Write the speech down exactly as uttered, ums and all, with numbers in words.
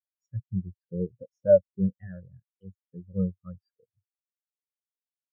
The secondary school that serves the area is the Royal High School.